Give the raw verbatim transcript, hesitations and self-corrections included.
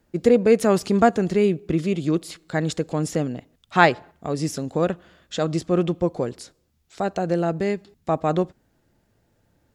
Trei băieți au schimbat între ei priviri iuți ca niște consemne. Hai, au zis în cor și au dispărut după colț. Fata de la B, Papadop,